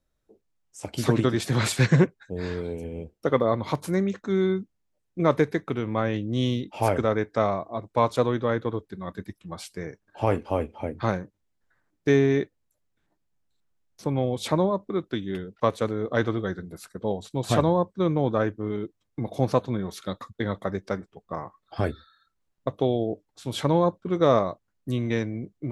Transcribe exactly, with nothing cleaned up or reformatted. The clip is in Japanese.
先取りで。先取りしてまして。えー、だから、あの、初音ミクが出てくる前にはい。作られた、あの、バーチャロイドアイドルっていうのが出てきまして、はいはいはい。はい。で、その、シャノンアップルというバーチャルアイドルがいるんですけど、そのシはい。ャノンアップルのライブ、まあコンサートの様子が描かれたりとか、はい。あと、そのシャノンアップルが人間